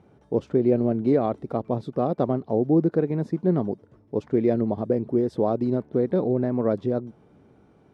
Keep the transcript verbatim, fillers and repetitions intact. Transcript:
ඔස්ට්‍රේලියානුවන්ගේ ආර්ථික අපහසුතා තමන් අවබෝධ කරගෙන සිටින නමුත් ඔස්ට්‍රේලියානු මහ බැංකුවේ ස්වාධීනත්වයට ඕනෑම රජයක්